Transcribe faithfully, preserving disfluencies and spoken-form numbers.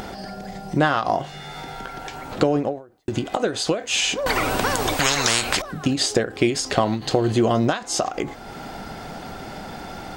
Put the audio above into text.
Now, going over to the other switch will make the staircase come towards you on that side.